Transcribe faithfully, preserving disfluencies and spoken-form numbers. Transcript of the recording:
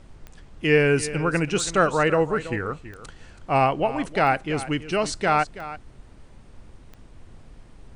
is, and we're going to just start right over here. Uh, what we've got is we've just got